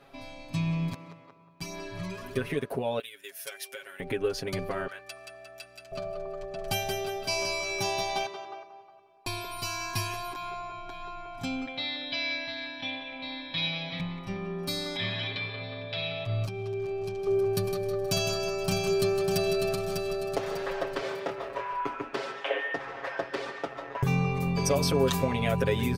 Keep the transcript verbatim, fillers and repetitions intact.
You'll hear the quality of the effects better in a good listening environment. It's also worth pointing out that I use